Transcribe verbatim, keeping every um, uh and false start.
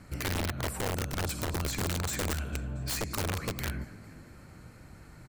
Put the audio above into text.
en la forma de transformación emocional psicológica.